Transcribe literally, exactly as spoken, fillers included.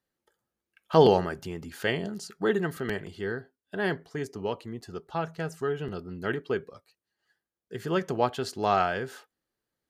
Hello all my D and D fans, Raiden Informant here, and I am pleased to welcome you to the podcast version of the Nerdy Playbook. If you'd like to watch us live,